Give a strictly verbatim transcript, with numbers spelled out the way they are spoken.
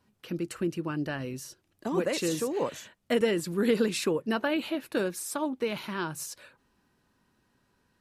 can be twenty-one days. Oh, which that's is, short. It is really short. Now, they have to have sold their house